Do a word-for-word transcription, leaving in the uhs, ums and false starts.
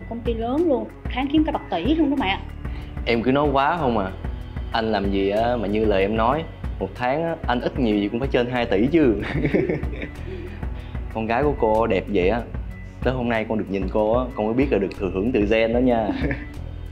Công ty lớn luôn, tháng kiếm cả bạc tỷ luôn đó mẹ. Em cứ nói quá không à. Anh làm gì á mà như lời em nói, một tháng á, anh ít nhiều gì cũng phải trên hai tỷ chứ. Con gái của cô đẹp vậy á, tới hôm nay con được nhìn cô á, con mới biết là được thừa hưởng từ gen đó nha.